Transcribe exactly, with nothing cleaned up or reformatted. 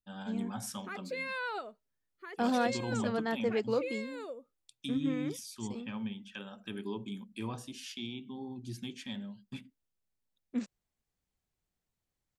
a animação também. Aham, acho que passava na T V Globinho. Isso, uhum, realmente, era na T V Globinho. Eu assisti no Disney Channel.